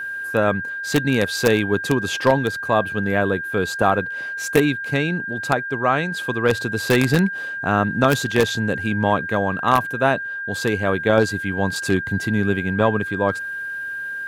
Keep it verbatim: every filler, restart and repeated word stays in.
Um, Sydney F C were two of the strongest clubs when the A-League first started. Steve Keane will take the reins for the rest of the season. Um, no suggestion that he might go on after that. We'll see how he goes if he wants to continue living in Melbourne, if he likes